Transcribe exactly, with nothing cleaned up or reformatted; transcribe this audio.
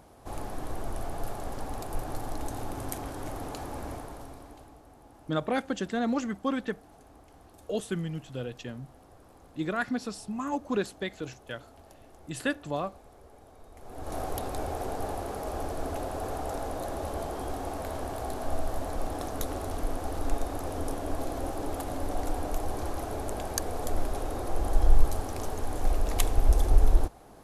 Ми направи впечатление, може би първите осем минути да речем. Играхме с малко респект срещу тях. И след това...